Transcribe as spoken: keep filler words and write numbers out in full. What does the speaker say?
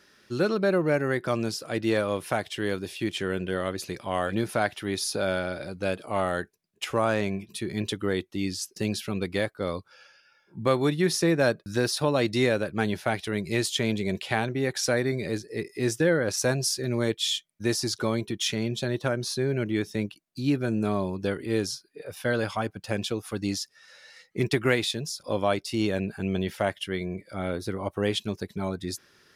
A little bit of rhetoric on this idea of factory of the future, and there obviously are new factories uh, that are trying to integrate these things from the get-go. But would you say that this whole idea that manufacturing is changing and can be exciting, is is there a sense in which this is going to change anytime soon? Or do you think even though there is a fairly high potential for these integrations of I T and, and manufacturing uh, sort of operational technologies,